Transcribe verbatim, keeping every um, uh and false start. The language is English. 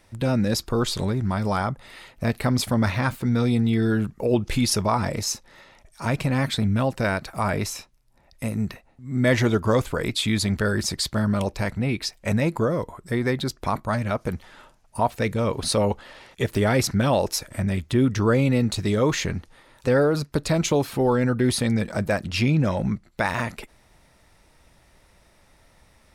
done this personally in my lab. That comes from a half a million year old piece of ice. I can actually melt that ice and measure their growth rates using various experimental techniques, and they grow. They they just pop right up and off they go. So if the ice melts and they do drain into the ocean, there is potential for introducing the, uh, that genome back.